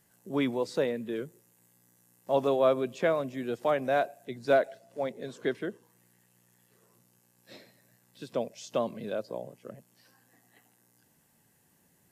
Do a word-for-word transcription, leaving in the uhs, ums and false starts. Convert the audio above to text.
we will say and do. Although I would challenge you to find that exact point in Scripture. Just don't stump me, that's all, that's right.